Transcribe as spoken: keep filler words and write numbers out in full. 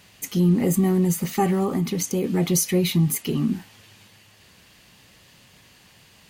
This scheme is known as the Federal Interstate Registration Scheme.